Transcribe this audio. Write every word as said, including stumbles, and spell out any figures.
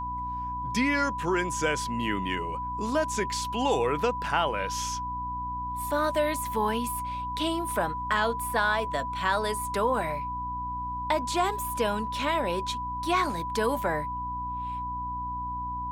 Dear Princess Mew Mew, let's explore the palace. Father's voice came from outside the palace door. A gemstone carriage galloped over.